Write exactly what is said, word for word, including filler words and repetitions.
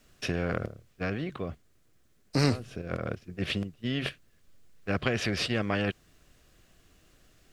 c'est euh, c'est la vie, quoi. Mhm. Voilà, c'est euh, c'est définitif. Et après, c'est aussi un mariage